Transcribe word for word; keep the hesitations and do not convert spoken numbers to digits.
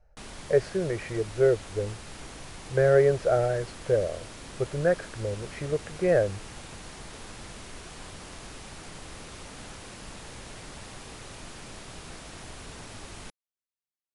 As soon as she observed them, Marian's eyes fell, but the next moment she looked again.